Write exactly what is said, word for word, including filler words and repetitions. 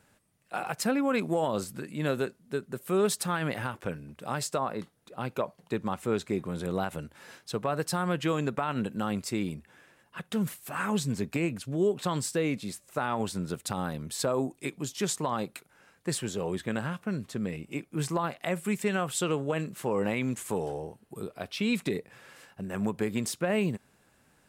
I tell you what it was, that, you know, that the, the first time it happened, I started, I got did my first gig when I was eleven. So by the time I joined the band at nineteen, I'd done thousands of gigs, walked on stages thousands of times. So it was just like, this was always going to happen to me. It was like everything I've sort of went for and aimed for, achieved it. And then we're big in Spain.